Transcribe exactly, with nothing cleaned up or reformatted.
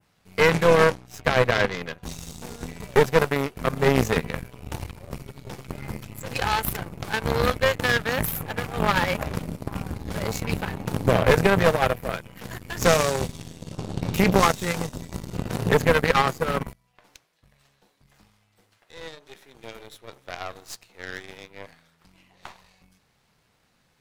indoor skydiving. It's going to be amazing. It's going to be awesome. I'm a little bit nervous. I don't know why, but it should be fun. No, it's going to be a lot of fun. So keep watching. It's going to be awesome. And if you notice what Val is carrying,